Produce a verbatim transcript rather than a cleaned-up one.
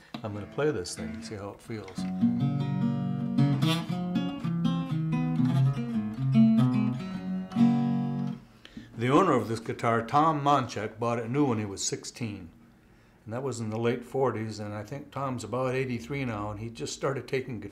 I'm going to play this thing and see how it feels. The owner of this guitar, Tom Monchek, bought it new when he was sixteen. And that was in the late forties, and I think Tom's about eighty-three now, and he just started taking guitar